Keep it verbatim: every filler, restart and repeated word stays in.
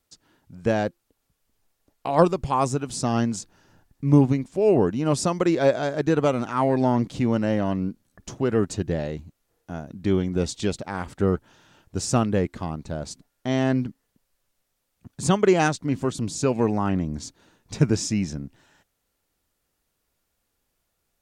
that are the positive signs moving forward. You know, somebody, I, I did about an hour-long Q and A on Twitter today, uh, doing this just after the Sunday contest. And somebody asked me for some silver linings to the season.